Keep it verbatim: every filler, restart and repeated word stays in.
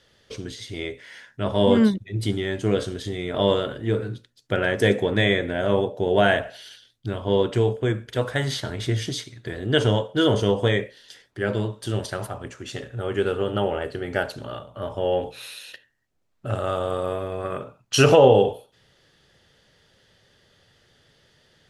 什么事情，然后嗯前几年做了什么事情，然后又本来在国内来到国外，然后就会比较开始想一些事情。对，那时候那种时候会比较多这种想法会出现，然后觉得说，那我来这边干什么？然后呃之后。